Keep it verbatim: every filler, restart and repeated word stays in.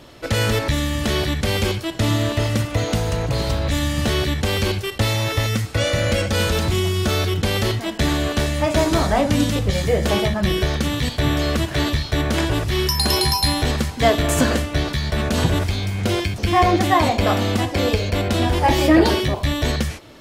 サイさんのライブに来てくれるサイさんファミリー。じゃあ、そうサイレントサイレント一緒に